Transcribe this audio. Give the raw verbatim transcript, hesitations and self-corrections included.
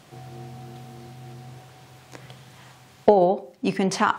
Or you can tap